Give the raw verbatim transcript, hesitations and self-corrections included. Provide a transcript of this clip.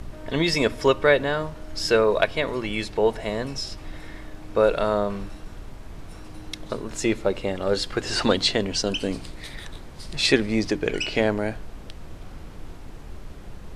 And I'm using a flip right now, so I can't really use both hands, but um, let's see if I can. I'll just put this on my chin or something. I should have used a better camera.